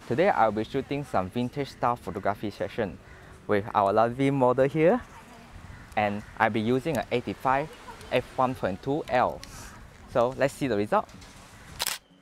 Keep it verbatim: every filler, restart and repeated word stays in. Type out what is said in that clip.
Today I'll be shooting some vintage style photography session with our lovely model here, and I'll be using an eighty-five f one point two L. So let's see the result.